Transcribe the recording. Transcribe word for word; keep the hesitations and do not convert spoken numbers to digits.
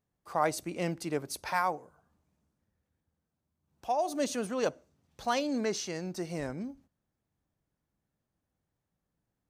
Christ be emptied of its power. Paul's mission was really a plain mission to him.